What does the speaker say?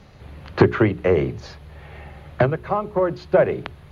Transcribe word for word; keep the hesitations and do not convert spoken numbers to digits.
to treat AIDS. And the Concord study